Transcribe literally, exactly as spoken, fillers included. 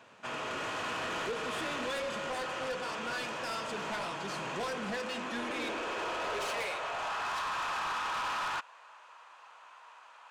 This machine weighs approximately about nine thousand pounds. This is one heavy-duty machine.